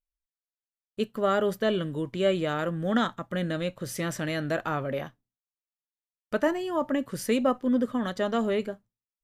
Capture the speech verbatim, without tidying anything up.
एक वार उसका लंगोटिया यार मोहना अपने नवे खुस्सियां सने अंदर आ वड़िया। पता नहीं वो अपने खुस्से ही बापू नूं दिखाउणा चाहुंदा होएगा।